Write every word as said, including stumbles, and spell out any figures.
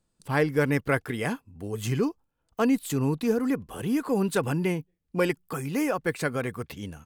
File गर्ने प्रक्रिया बोझिलो अनि चुनौतीहरूले भरिएको हुन्छ भन्ने मैले कहिल्यै अपेक्षा गरेको थिइनँ।